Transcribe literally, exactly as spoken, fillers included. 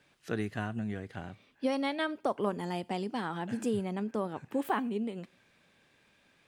สวัสดีครับน้องย้อยครับย้อยแนะนำตกหล่นอะไรไปหรือเปล่าคะพี่จีแนะนำตัวกับผู้ฟังนิดนึง